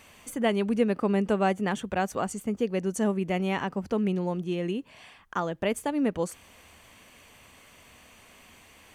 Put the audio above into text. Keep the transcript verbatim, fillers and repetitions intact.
Teda nebudeme komentovať našu prácu asistentiek vedúceho vydania ako v tom minulom dieli, ale predstavíme pos...